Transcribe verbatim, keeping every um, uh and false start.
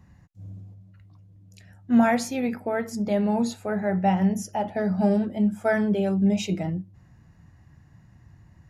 Marcy records demos for her bands at her home in Ferndale, Michigan.